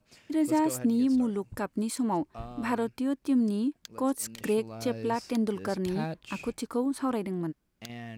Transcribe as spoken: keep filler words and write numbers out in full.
नैरोजा स्नि मुलुग कापनि समाव भारतीय टीमनि कच ग्रेग चैपला तेंदुलकरनि आखुथिखौ सावरायदोंमोन।